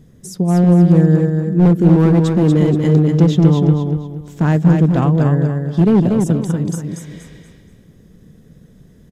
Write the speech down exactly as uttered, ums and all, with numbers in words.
swallow your monthly mortgage payment and an additional five hundred dollars heating bill sometimes.